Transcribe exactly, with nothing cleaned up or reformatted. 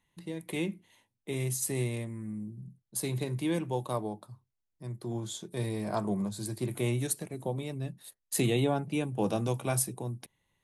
Decía que eh, se, mm, se incentive el boca a boca en tus eh, alumnos, es decir, que ellos te recomienden, si ya llevan tiempo dando clase contigo,